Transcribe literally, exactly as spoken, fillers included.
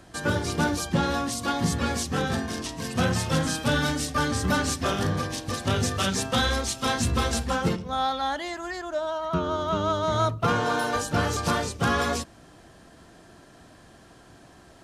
Sponge, sponge, sponge, sponge, sponge, sponge. Sponge, sponge, sponge, sponge, sponge, sponge. Sponge, sponge, sponge, sponge, sponge, sponge. La la dee doo dee doo da. Sponge, sponge, sponge, sponge.